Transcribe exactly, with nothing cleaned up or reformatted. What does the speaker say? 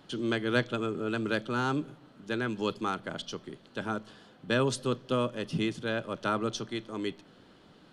meg reklám, nem reklám, de nem volt márkás csoki. Tehát beosztotta egy hétre a táblacsokit, amit